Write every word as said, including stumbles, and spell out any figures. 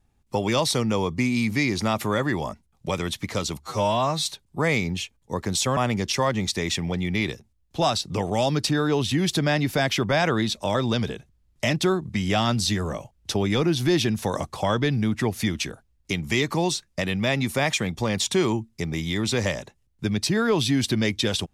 But we also know a B E V is not for everyone, whether it's because of cost, range, or concern finding a charging station when you need it. Plus, the raw materials used to manufacture batteries are limited. Enter Beyond Zero, Toyota's vision for a carbon-neutral future. In vehicles and in manufacturing plants, too, in the years ahead. The materials used to make just